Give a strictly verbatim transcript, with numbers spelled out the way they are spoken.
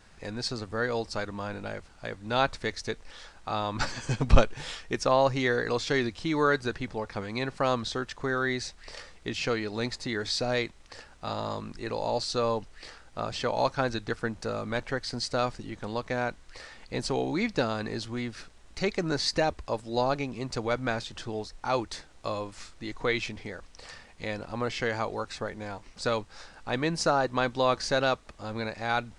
and this is a very old site of mine, and I've I have not fixed it, um, but it's all here. It'll show you the keywords that people are coming in from, search queries. It'll show you links to your site. Um, it'll also uh, show all kinds of different uh, metrics and stuff that you can look at. And so what we've done is we've taken the step of logging into Webmaster Tools out of the equation here, and I'm going to show you how it works right now. So I'm inside my blog setup. I'm going to add